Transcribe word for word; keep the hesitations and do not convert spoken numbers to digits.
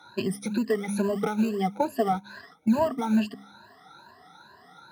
институтами самоуправления Косово норма между